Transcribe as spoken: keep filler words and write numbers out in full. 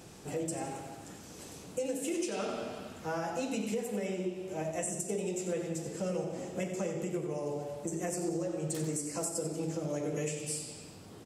I hate that. In the future, uh, E B P F may, uh, as it's getting integrated into the kernel, may play a bigger role as it will let me do these custom in-kernel aggregations.